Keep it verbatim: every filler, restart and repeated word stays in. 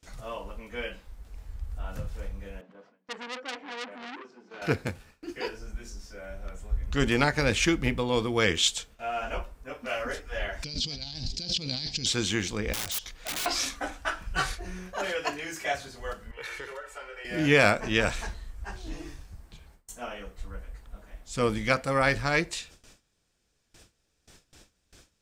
Oh, looking good. Uh, looks like I can get it. Does it look like how it's This is, uh, yeah, this is, this is uh, how it's looking. Good, you're not going to shoot me below the waist. Uh, nope, nope, uh, right there. That's what, I, that's what actresses usually ask. Well, you know, the newscasters wear shorts under the... Uh... Yeah, yeah. Oh, you look terrific. Okay. So you got the right height?